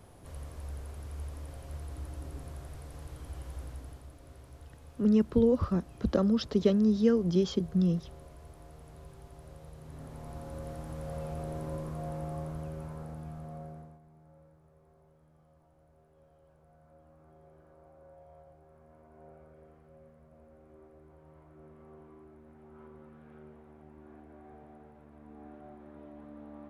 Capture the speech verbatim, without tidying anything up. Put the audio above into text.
Мне плохо, потому что я не ел десять дней.